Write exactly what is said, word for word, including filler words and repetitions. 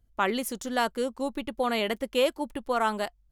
பள்ளி சுற்றுலாக்கு கூப்பிட்டு போன இடத்துக்கே கூப்ட்டு போறாங்க.